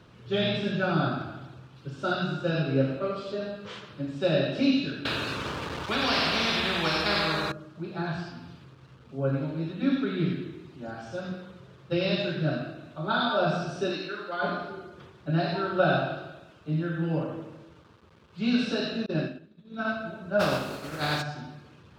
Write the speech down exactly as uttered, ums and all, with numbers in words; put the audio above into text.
James and John, the sons of Zebedee, approached him and said, "Teacher, we want you to do whatever we ask you." "What do you want me to do for you?" he asked them. They answered him, "Allow us to sit at your right and at your left in your glory." Jesus said to them, "You do not know what you're asking.